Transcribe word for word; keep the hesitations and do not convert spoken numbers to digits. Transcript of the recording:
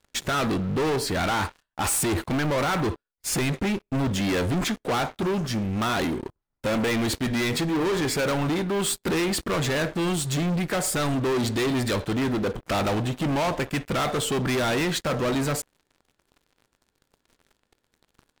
estado do Ceará, a ser comemorado sempre no dia vinte e quatro de maio. Também no expediente de hoje serão lidos três projetos de indicação, dois deles de autoria do deputado Aldir Mota, que trata sobre a estadualização